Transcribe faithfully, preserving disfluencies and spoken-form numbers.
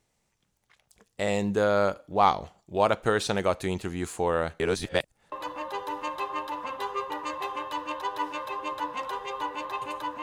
And uh, wow, what a person I got to interview for Heroes.